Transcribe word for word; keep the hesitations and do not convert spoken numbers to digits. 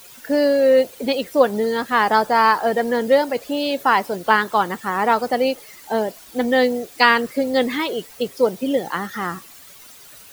คือในอีกส่วนหนึ่งอะค่ะเราจะเอ่อดำเนินเรื่องไปที่ฝ่ายส่วนกลางก่อนนะคะเราก็จะรีบเอ่อดำเนินการคืนเงินให้อีกอีกส่วนที่เหลืออะค่ะ